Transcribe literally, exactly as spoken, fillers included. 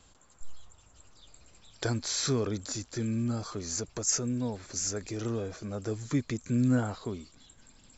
танцор иди ты нахуй за пацанов за героев надо выпить нахуй